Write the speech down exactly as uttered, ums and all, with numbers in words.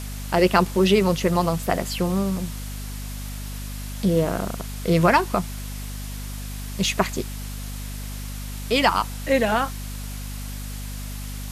avec un projet éventuellement d'installation. Et, euh, et voilà, quoi. Et je suis partie. Et là... Et là...